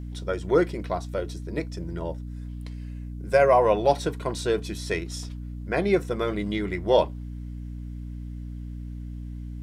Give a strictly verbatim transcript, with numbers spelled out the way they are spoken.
to those working class voters that nicked in the north, there are a lot of Conservative seats, many of them only newly won,